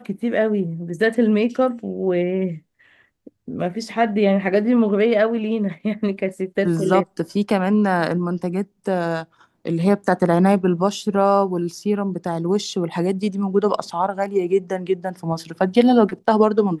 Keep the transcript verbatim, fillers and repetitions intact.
كتير قوي بالذات الميك اب، وما فيش حد يعني الحاجات دي مغرية قوي لينا يعني كستات كلنا. بالظبط. في كمان المنتجات آه، اللي هي بتاعت العناية بالبشرة والسيرم بتاع الوش والحاجات دي دي موجودة بأسعار غالية جدا جدا في مصر، فدي أنا لو جبتها برضو من